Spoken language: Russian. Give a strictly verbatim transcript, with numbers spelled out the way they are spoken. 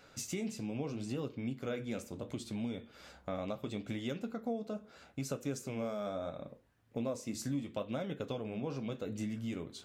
С Тенти мы можем сделать микроагентство. Допустим, мы находим клиента какого-то, и, соответственно, у нас есть люди под нами, которым мы можем это делегировать.